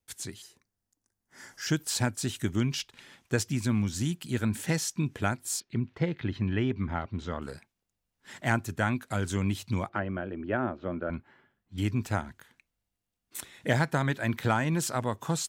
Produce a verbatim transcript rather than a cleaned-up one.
sich. Schütz hat sich gewünscht, dass diese Musik ihren festen Platz im täglichen Leben haben solle. Erntedank also nicht nur einmal im Jahr, sondern jeden Tag. Er hat damit ein kleines, aber kostbares